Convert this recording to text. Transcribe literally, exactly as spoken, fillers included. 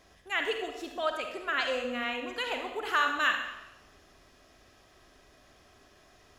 งานที่กูคิดโปรเจกต์ขึ้นมาเองไงมึงก็เห็นว่ากูทำอ่ะ